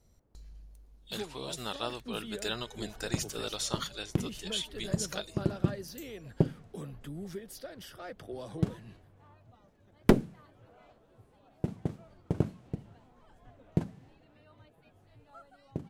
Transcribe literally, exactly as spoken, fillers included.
El juego es narrado por el veterano comentarista de Los Angeles Dodgers, Vin Scully. Und du willst ein Schreibrohr holen.